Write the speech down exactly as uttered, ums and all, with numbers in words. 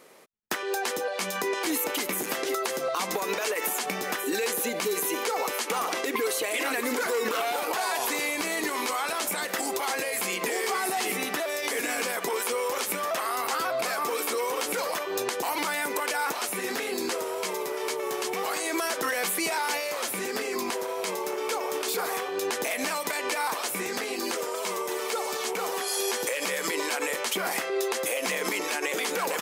Biscuits, Abombelets, Lazy Daisy. Now, if you're sharing and you go alongside Upa Lazy Daisy. In a lepozo, lepozo. On my encoda, Simino. On my breath, Simimo. And now better, Simino. And them in on it, try. And them in on it.